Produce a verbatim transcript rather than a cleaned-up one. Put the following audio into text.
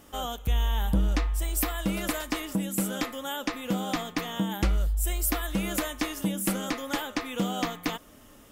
Sensualiza deslizando na piroca.